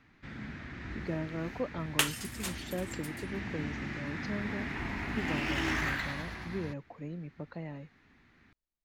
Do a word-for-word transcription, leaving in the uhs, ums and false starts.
bigaragara ko Angola ifite ubushake buke bwo kohereza ingabo cyangwa kwivanga mu ntambara ibera kure y'imipaka yayo